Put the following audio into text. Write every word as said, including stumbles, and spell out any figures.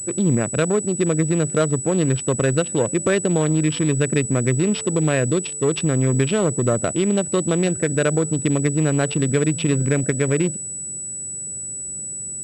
имя. Работники магазина сразу поняли, что произошло, и поэтому они решили закрыть магазин, чтобы моя дочь точно не убежала куда-то. Именно в тот момент, когда работники магазина начали говорить через громкоговоритель,